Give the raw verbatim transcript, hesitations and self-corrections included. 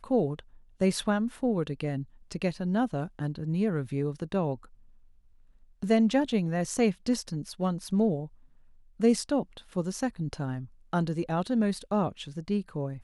cord, they swam forward again to get another and a nearer view of the dog. Then, judging their safe distance once more, they stopped for the second time under the outermost arch of the decoy.